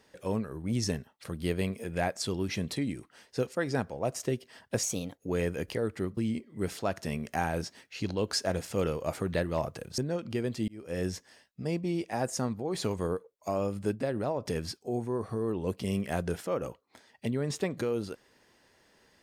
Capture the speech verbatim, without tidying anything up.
own reason for giving that solution to you. So for example, let's take a scene with a character reflecting as she looks at a photo of her dead relatives. The note given to you is maybe add some voiceover of the dead relatives over her looking at the photo. And your instinct goes,